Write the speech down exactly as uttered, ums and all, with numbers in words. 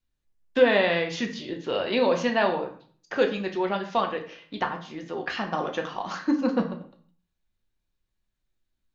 对，是橘子，因为我现在我客厅的桌上就放着一打橘子，我看到了正好。